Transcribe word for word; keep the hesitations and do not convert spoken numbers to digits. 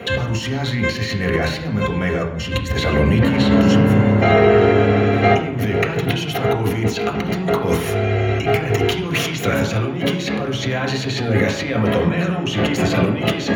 παρουσιάζει σε συνεργασία με το Μέγαρο Μουσικής Θεσσαλονίκης του συμφωνητά Εβδεκάτο Σωστακόβιτς από την ΚΟΘ. Η Κρατική Ορχήστρα Θεσσαλονίκης παρουσιάζει σε συνεργασία με το Μέγαρο Μουσικής Θεσσαλονίκης